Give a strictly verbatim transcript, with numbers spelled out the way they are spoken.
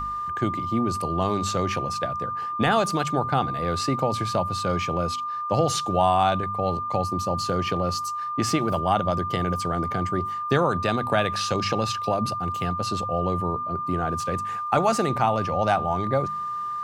kooky. He was the lone socialist out there. Now it's much more common. A O C calls herself a socialist. The whole squad calls, calls themselves socialists. You see it with a lot of other candidates around the country. There are Democratic socialist clubs on campuses all over the United States. I wasn't in college all that long ago.